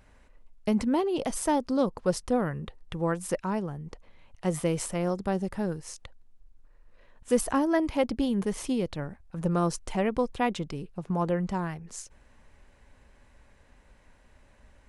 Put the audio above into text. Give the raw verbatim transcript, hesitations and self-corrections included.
And many a sad look was turned towards the island as they sailed by the coast. This island had been the theatre of the most terrible tragedy of modern times.